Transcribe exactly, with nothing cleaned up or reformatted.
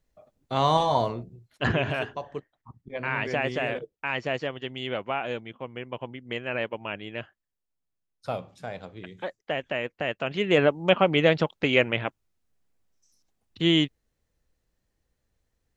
อ๋อรู้สึกป๊อปปูล่าเดือนอ่านู้นเดือใช่ใช่นนี้อะไรอ่าใช่ใช่มันจะมีแบบว่าเออมีคอมเมนต์บางคอมเมนต์อะไรประมาณนี้นะครับใช่ครับพี่เอ้ยแต่แต่แต่ตอนที่เรียนแล้วไม่ค่อยมีเรื่องชกเตียนไหมครับที่